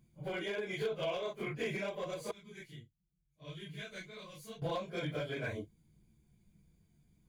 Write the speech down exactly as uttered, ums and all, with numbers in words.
ପଡ଼ିଆରେ ନିଜ ଦଳର ତ୍ରୁଟିହୀନ ପ୍ରଦର୍ଶନକୁ ଦେଖି ଅଲିଭିଆ ତାଙ୍କର ହସ ବନ୍ଦ କରିପାରିଲେ ନାହିଁ।